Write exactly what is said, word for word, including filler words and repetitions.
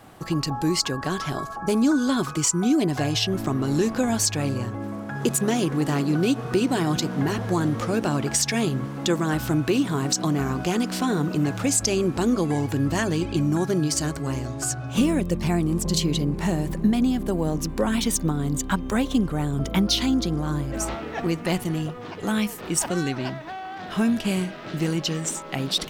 Looking to boost your gut health? Then you'll love this new innovation from Maluka Australia. It's made with our unique B-Biotic M A P one probiotic strain, derived from beehives on our organic farm in the pristine Bungalwalvin Valley in northern New South Wales. Here at the Perrin Institute in Perth, many of the world's brightest minds are breaking ground and changing lives. With Bethany, life is for living. Home care, villages, aged care.